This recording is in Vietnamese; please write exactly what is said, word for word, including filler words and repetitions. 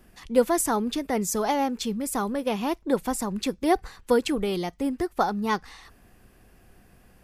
Được phát sóng trên tần số ép em chín mươi sáu mê ga héc, được phát sóng trực tiếp với chủ đề là tin tức và âm nhạc.